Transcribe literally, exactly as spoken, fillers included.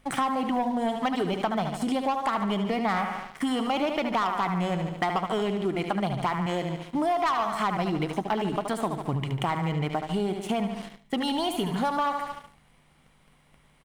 อังคารในดวงเมืองมันอยู่ในตำแหน่งที่เรียกว่าการเงินด้วยนะคือไม่ได้เป็นดาวการเงินแต่บังเอิญอยู่ในตำแหน่งการเงินเมื่อดาวอังคารมาอยู่ในภพอริก็จะส่งผลถึงการเงินในประเทศเช่นจะมีหนี้สินเพิ่มมาก